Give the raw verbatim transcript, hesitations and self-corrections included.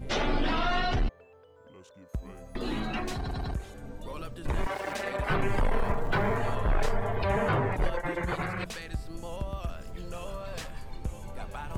Let's get free. Roll up this nigga, some more.